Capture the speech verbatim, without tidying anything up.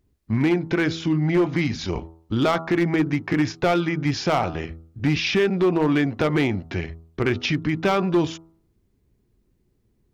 mentre sul mio viso lacrime di cristalli di sale discendono lentamente, precipitando su